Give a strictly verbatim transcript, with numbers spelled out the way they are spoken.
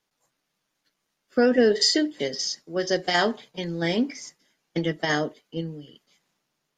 Protosuchus was about in length and about in weight.